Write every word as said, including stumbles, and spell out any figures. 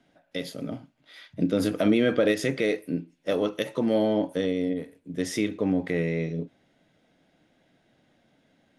Eso, ¿no? Entonces, a mí me parece que eh, o- es como eh, decir como que